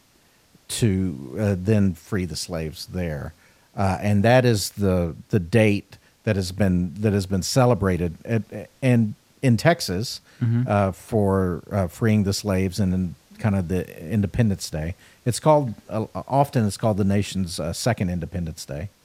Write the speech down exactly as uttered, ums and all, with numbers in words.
to uh, then free the slaves there. Uh, and that is the the date that has been that has been celebrated at, and in Texas mm-hmm. uh, for uh, freeing the slaves and in kind of the Independence Day. It's called uh, often it's called the nation's uh, second Independence Day.